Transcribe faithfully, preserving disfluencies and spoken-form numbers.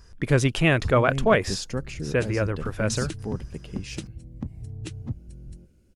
Because he can't go at twice, said the other professor. Fortification.